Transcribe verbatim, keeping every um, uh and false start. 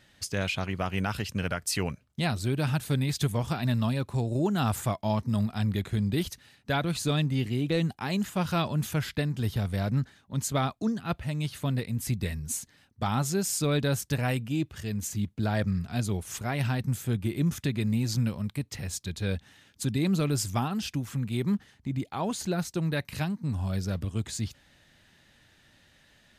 Aus der Charivari-Nachrichtenredaktion. Ja, Söder hat für nächste Woche eine neue Corona-Verordnung angekündigt. Dadurch sollen die Regeln einfacher und verständlicher werden, und zwar unabhängig von der Inzidenz. Basis soll das drei G Prinzip bleiben, also Freiheiten für Geimpfte, Genesene und Getestete. Zudem soll es Warnstufen geben, die die Auslastung der Krankenhäuser berücksichtigen.